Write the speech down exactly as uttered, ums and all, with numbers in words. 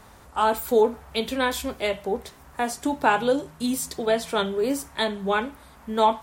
R Ford International Airport has two parallel east-west runways and one north